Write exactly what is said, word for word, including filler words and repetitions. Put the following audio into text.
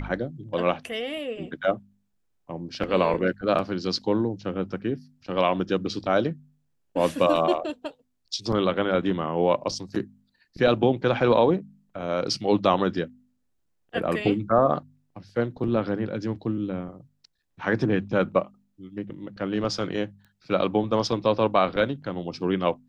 حاجه ولا راح اوكي البتاع. قام مشغل امم العربيه كده، قافل الازاز كله ومشغل التكييف، مشغل عمرو دياب بصوت عالي، وقعد بقى خصوصا الاغاني القديمه. هو اصلا في في البوم كده حلو قوي آه اسمه اولد عمرو دياب. اوكي الالبوم ده عارفين كل اغانيه القديمه، كل الحاجات اللي هيتات بقى. كان ليه مثلا ايه في الالبوم ده مثلا ثلاث اربع اغاني كانوا مشهورين قوي.